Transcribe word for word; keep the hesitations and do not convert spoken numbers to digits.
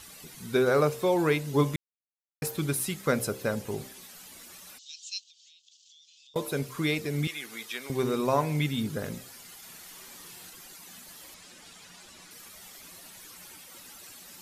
The L F O rate will be applied to the sequencer tempo. And create a MIDI region with a long MIDI event.